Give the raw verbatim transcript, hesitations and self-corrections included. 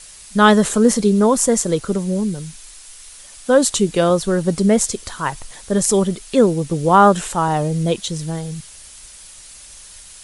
Neither Felicity nor Cecily could have worn them. Those two girls were of a domestic type that assorted ill with the wildfire in nature's vein.